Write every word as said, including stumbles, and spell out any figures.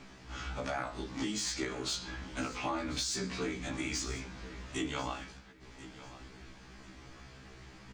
about these skills and applying them simply and easily in your life.